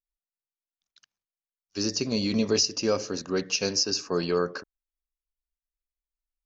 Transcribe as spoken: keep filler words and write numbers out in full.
Visiting a university offers great chances for your career.